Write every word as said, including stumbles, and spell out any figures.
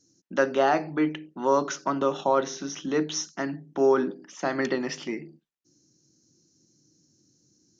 The gag bit works on the horse's lips and poll simultaneously.